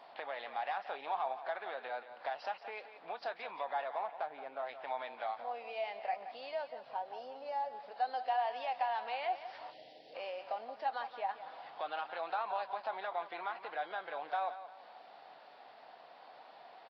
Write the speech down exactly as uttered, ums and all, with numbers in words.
Por el embarazo, vinimos a buscarte, pero te callaste mucho tiempo, Caro. ¿Cómo estás viviendo este momento? Muy bien, tranquilos, en familia, disfrutando cada día, cada mes, eh, con mucha magia. Cuando nos preguntaban, vos después también lo confirmaste, pero a mí me han preguntado